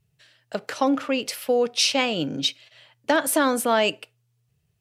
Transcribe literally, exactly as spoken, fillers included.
of concrete for change. That sounds like